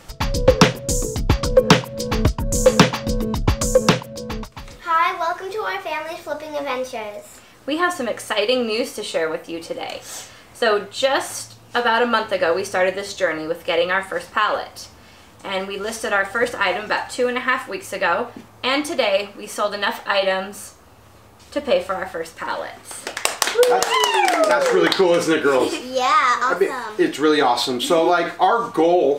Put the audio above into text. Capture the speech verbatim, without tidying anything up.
Hi, welcome to our family's flipping adventures. We have some exciting news to share with you today. So just about a month ago, we started this journey with getting our first pallet. And we listed our first item about two and a half weeks ago. And today, we sold enough items to pay for our first pallets. That's, that's really cool, isn't it, girls? Yeah, awesome. I mean, it's really awesome. So, like, our goal